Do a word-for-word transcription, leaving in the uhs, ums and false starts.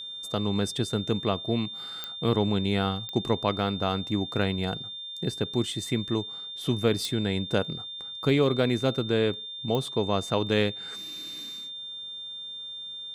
Asta numesc ce se întâmplă acum în România cu propaganda anti-ucrainiană. Este pur și simplu subversiune internă. Că e organizată de Moscova sau de